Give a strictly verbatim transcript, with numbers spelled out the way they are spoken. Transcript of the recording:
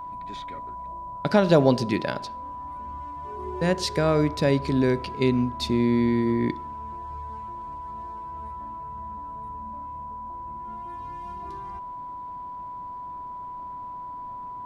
discovered. I kind of don't want to do that. Let's go take a look into...